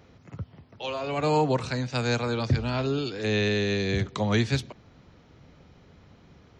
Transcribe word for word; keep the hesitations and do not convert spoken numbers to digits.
Hola Álvaro, Borja Inza de Radio Nacional. Eh, como dices,